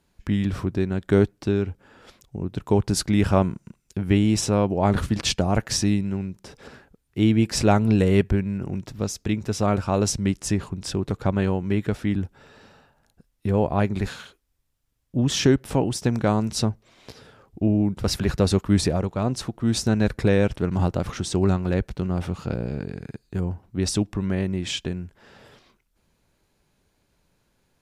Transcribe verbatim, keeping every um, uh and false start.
Beispiel von diesen Göttern oder gottesgleichen Wesen, die eigentlich viel zu stark sind und ewig lang leben und was bringt das eigentlich alles mit sich und so. Da kann man ja mega viel ja, eigentlich ausschöpfen aus dem Ganzen und was vielleicht auch so eine gewisse Arroganz von gewissen erklärt, weil man halt einfach schon so lange lebt und einfach äh, ja, wie Superman ist, dann